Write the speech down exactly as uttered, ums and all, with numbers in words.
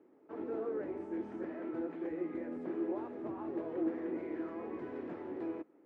The racists and the bigots who are following him.